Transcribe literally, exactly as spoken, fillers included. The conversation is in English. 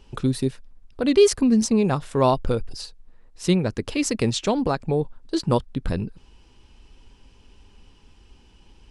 conclusive, but it is convincing enough for our purpose, seeing that the case against John Blackmore does not depend